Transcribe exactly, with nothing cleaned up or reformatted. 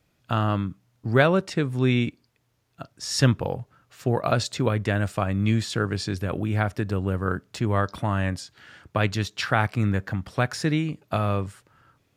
um, relatively simple for us to identify new services that we have to deliver to our clients by just tracking the complexity of